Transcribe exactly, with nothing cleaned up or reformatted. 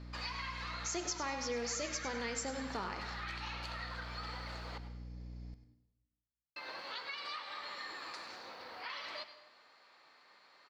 six five zero six one nine seven five.